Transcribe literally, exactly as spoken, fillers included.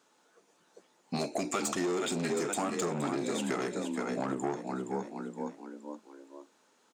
Mon compatriote n'était point homme à désespérer, on le voit, on le voit, on le voit, on le voit, on le voit.